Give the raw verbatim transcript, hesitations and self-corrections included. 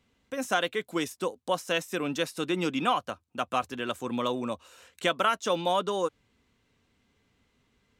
Pensare che questo possa essere un gesto degno di nota da parte della Formula uno, che abbraccia un modo